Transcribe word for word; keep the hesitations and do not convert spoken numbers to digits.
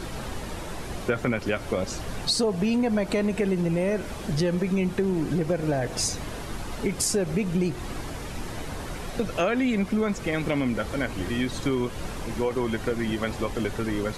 Definitely, of course. So being a mechanical engineer, jumping into liberal arts, it's a big leap. The early influence came from him, definitely. He used to go to literary events, local literary events,